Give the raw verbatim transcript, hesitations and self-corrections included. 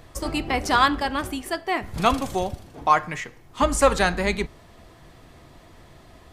दोस्तों की पहचान करना सीख सकते हैं। Number four, partnership. हम सब जानते हैं कि